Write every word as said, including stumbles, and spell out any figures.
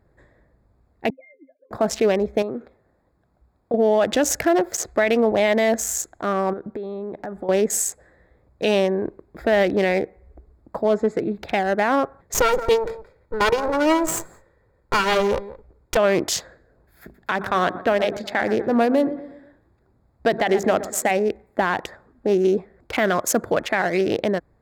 Again, it doesn't cost you anything. Or just kind of spreading awareness, um, being a voice in for, you know, causes that you care about. So I think money-wise, I don't, I can't donate to charity at the moment, but that is not to say that we cannot support charity in a